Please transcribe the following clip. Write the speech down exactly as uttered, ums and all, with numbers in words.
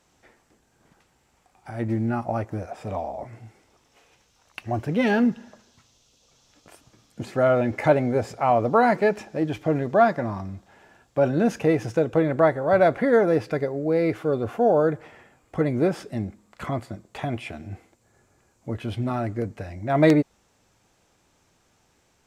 I do not like this at all. Once again, rather than cutting this out of the bracket, they just put a new bracket on. But in this case, instead of putting the bracket right up here, they stuck it way further forward, putting this in constant tension, which is not a good thing. Now maybe